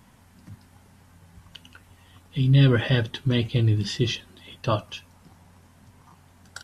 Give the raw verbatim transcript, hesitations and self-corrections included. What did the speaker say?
I never have to make any decision, he thought.